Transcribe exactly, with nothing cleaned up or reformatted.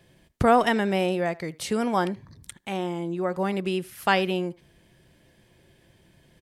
Pro M M A record two and one, and you are going to be fighting